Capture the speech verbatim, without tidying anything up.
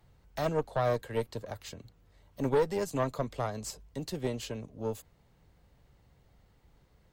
and require corrective action. And where there is non-compliance, intervention will